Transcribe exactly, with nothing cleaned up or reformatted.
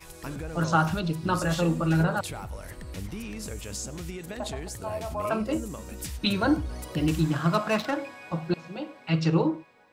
और साथ में जितना प्रेशर ऊपर लग रहा था बॉटम पे पी वन यानी कि यहाँ का प्रेशर और प्लस में एच रो